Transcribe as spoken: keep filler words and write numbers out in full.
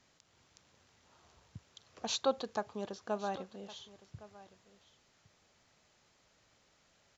а что ты так не разговариваешь